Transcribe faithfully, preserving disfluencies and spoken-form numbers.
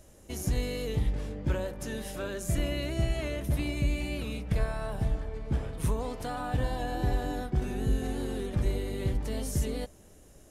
Dizer para te fazer ficar, voltar a